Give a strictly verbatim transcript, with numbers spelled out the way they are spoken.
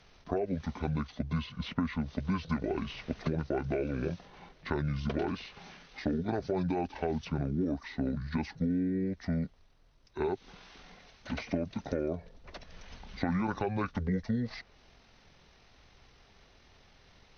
problem to connect for this, especially for this device, for twenty-five dollar one, Chinese device. So we're gonna find out how it's gonna work. So you just go to app, just start the car. So you're gonna connect the Bluetooth.